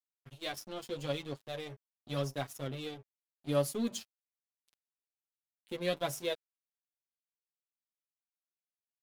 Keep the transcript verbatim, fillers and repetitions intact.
یسنا شجاعی دختر یازده ساله یاسوج که میاد وصیت